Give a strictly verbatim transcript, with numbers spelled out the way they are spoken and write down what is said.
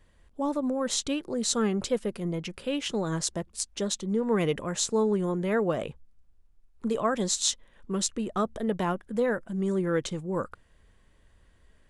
While the more stately scientific and educational aspects just enumerated are slowly on their way, the artists must be up and about their ameliorative work.